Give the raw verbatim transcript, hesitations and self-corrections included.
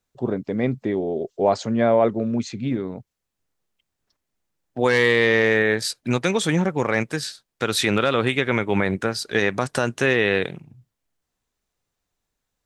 recurrentemente o, o has soñado algo muy seguido? Pues no tengo sueños recurrentes, pero siendo la lógica que me comentas, es bastante